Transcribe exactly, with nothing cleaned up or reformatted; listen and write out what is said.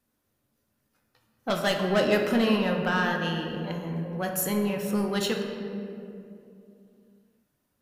of like what you're putting in your body and what's in your food, what you're